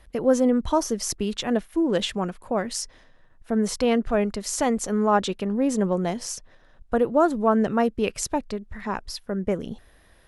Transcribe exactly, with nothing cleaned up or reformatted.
It was an impulsive speech, and a foolish one, of course, from the standpoint of sense and logic and reasonableness, but it was one that might be expected, perhaps, from Billy.